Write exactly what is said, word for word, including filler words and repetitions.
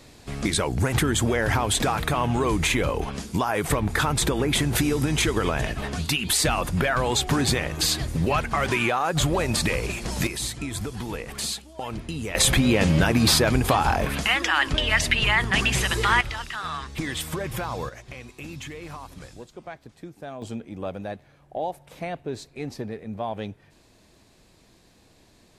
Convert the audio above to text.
is a Renters Warehouse dot com roadshow. Live from Constellation Field in Sugar Land, Deep South Barrels presents What Are the Odds Wednesday. This is The Blitz on E S P N ninety-seven point five. And on E S P N ninety-seven point five dot com. Here's Fred Fowler and A J Hoffman. Let's go back to two thousand eleven, that off-campus incident involving